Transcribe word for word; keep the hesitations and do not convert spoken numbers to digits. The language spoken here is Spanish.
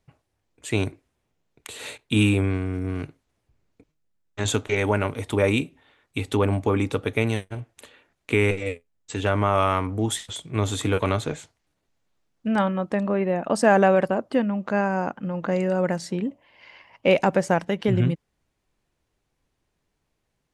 Sí. Y mm, pienso que, bueno, estuve ahí y estuve en un pueblito pequeño que se llama Bucios, no sé si lo conoces. No, no tengo idea. O sea, la verdad, yo nunca, nunca he ido a Brasil, eh, a pesar de que el Ujú. límite